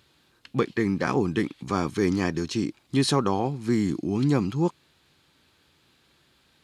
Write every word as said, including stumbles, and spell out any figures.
Bệnh tình đã ổn định và về nhà điều trị, nhưng sau đó vì uống nhầm thuốc